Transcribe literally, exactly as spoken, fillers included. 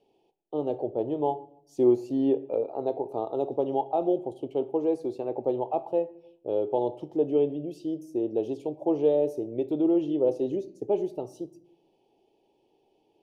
un accompagnement, c'est aussi euh, un, acco enfin, un accompagnement amont pour structurer le projet, c'est aussi un accompagnement après, euh, pendant toute la durée de vie du site, c'est de la gestion de projet, c'est une méthodologie, voilà, c'est juste, c'est pas juste un site.